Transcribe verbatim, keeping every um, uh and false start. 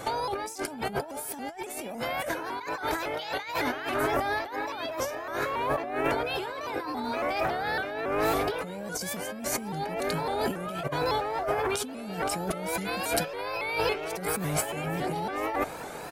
しかももう寒いですよ。関係ないわ。ユーレなもの。これは自殺未遂の僕とユーレ、奇妙な共同生活と一つの一線を巡る